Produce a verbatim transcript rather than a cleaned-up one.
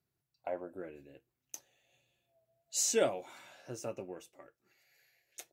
I regretted it. So, that's not the worst part.